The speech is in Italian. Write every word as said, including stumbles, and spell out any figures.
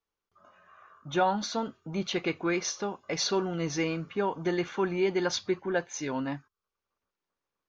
Johnson dice che questo è solo un esempio delle follie della speculazione.